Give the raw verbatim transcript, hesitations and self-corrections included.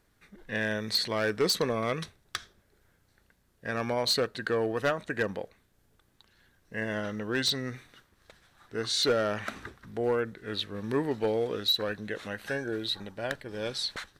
and slide this one on, and I'm all set to go without the gimbal. And the reason this uh, board is removable is so I can get my fingers in the back of this